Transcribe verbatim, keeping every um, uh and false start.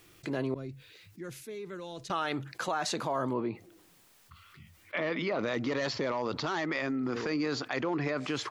in any way. Your favorite all-time classic horror movie? Uh, yeah, I get asked that all the time. And the thing is, I don't have just